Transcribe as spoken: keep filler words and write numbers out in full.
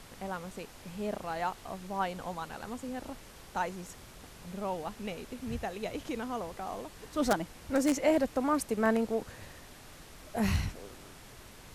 elämäsi herra ja vain oman elämäsi herra. Tai siis rouva, neiti, mitä liian ikinä haluakaan olla. Susani? No siis ehdottomasti mä niinku... Äh,